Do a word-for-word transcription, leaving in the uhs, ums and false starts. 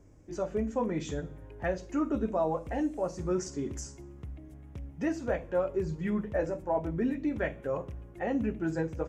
piece of information has two to the power n possible states. This vector is viewed as a probability vector and represents the